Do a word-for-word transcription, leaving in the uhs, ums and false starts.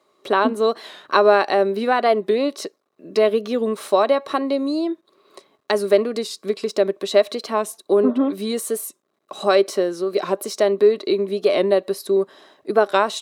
Plan so. Aber ähm, wie war dein Bild der Regierung vor der Pandemie? Also wenn du dich wirklich damit beschäftigt hast und mhm. wie ist es heute? So, wie, hat sich dein Bild irgendwie geändert? Bist du überrascht,